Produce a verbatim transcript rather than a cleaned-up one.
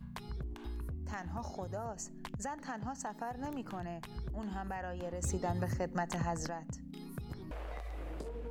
تنها خداست. زن تنها سفر نمی کنه، اون هم برای رسیدن به خدمت حضرت.